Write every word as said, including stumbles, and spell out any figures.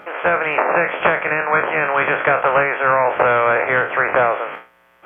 seventy-six checking in with you, and we just got the laser also uh, here at three thousand.